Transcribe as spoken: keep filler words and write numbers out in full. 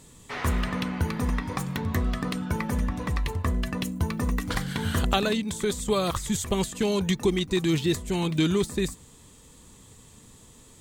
À la une ce soir, suspension du comité de gestion de l'O C C